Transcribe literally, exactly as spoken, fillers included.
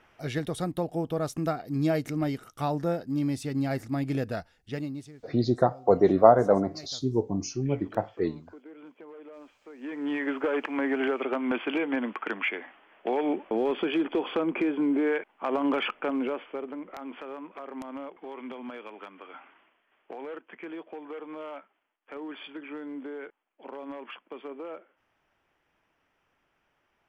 желтоқсан толқуы турасында не айтылмай қалды, немесе не айтылмай келеді, және не себеп? Fisica può derivare da un eccessivo consumo di caffeina. Ең негізгі айтылмай келе жатырған мәселе менің пікірімше. Ол осы желтоқсан кезінде алаңға шыққан жастардың аңсаған арманы орындалмай қалғандығы. Олар тікелей қолдарына тәуелсіздік жөнінде ұран алып шықпаса да,